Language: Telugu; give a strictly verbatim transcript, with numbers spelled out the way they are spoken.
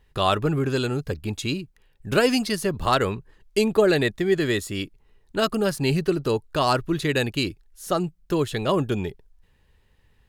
కార్బన్ విడుదలను తగ్గించి, డ్రైవింగ్ చేసే భారం ఇంకోళ్ళ నెత్తిమీద వేసి, నాకు నా స్నేహితులతో కార్పూల్ చేయడానికి సంతోషంగా ఉంటుంది.